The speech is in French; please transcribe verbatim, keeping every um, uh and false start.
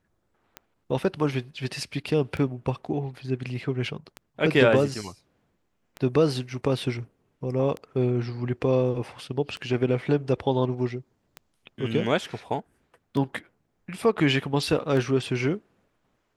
En fait, moi, je vais, je vais t'expliquer un peu mon parcours vis-à-vis de League of Legends. En Ok, fait, de vas-y, dis-moi. base, de base, je ne joue pas à ce jeu. Voilà, euh, je voulais pas forcément parce que j'avais la flemme d'apprendre un nouveau jeu. Ok? Hmm, ouais, je comprends. Donc, une fois que j'ai commencé à jouer à ce jeu,